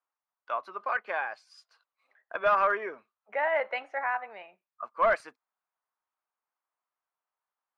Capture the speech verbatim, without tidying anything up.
Doll to the podcast. Hi, Belle. How are you? Good. Thanks for having me. Of course. It's